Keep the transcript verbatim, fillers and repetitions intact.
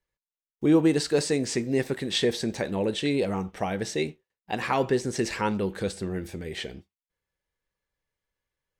We will be discussing significant shifts in technology around privacy and how businesses handle customer information.